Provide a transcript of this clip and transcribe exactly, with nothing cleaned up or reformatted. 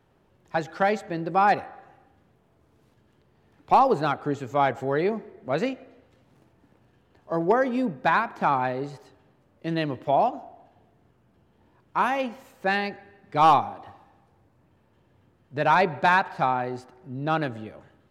Has Christ been divided? Paul was not crucified for you, was he? Or were you baptized in the name of Paul? I thank God that I baptized none of you.